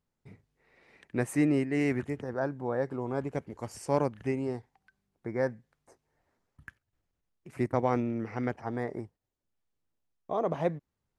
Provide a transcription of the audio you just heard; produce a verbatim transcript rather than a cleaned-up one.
ناسيني ليه بتتعب قلبي وياك، الاغنيه دي كانت مكسره الدنيا بجد. في طبعا محمد حماقي. اه انا بحب